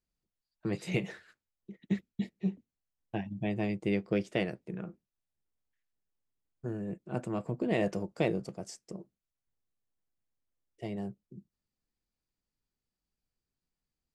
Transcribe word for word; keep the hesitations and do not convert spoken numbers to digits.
貯めてはい、お金貯めて旅行行きたいなっていうのは。うん。あと、まあ、国内だと北海道とかちょっと行きたいな。